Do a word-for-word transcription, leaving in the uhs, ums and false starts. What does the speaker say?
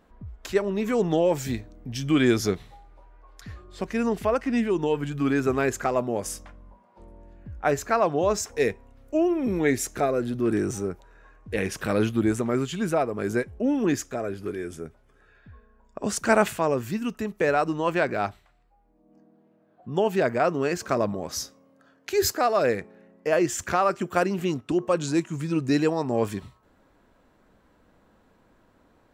que é um nível nove de dureza. Só que ele não fala que é nível nove de dureza na escala Moss. A escala Moss é uma escala de dureza. É a escala de dureza mais utilizada, mas é uma escala de dureza. Os caras falam vidro temperado nove H. nove H não é escala Moss. Que escala é? É a escala que o cara inventou pra dizer que o vidro dele é uma nove.